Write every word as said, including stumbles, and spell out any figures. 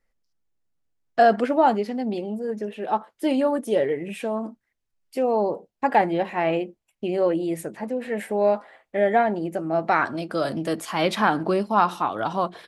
呃，不是忘记，是那名字就是哦，最优解人生，就他感觉还挺有意思。他就是说，呃，让你怎么把那个你的财产规划好，然后